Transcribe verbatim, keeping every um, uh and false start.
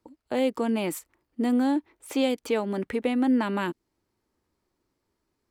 ओइ गनेश, नोङो सिआइटिआव मोनफैबायमोन नामा?